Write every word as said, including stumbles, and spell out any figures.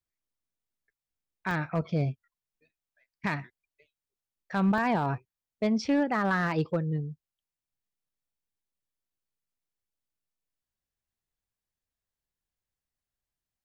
อ่าโอเคค่ะคำใบ้เหรอเป็นชื่อดาราอีกคนหนึ่ง